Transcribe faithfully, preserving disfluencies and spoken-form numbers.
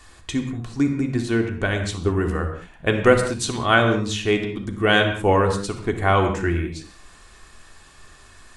two completely deserted banks of the river, and breasted some islands shaded with the grand forests of cacao trees.